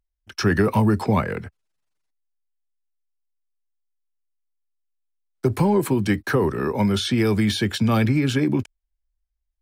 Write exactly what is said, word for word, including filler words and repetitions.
Trigger are required. The powerful decoder on the C L V six ninety is able to